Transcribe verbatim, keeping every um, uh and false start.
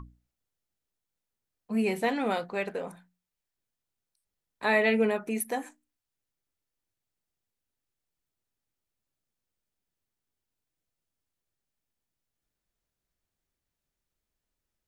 Uy, esa no me acuerdo. A ver, ¿alguna pista?